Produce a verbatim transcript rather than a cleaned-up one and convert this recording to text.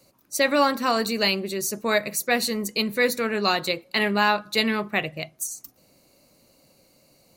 Several ontology languages support expressions in first-order logic and allow general predicates.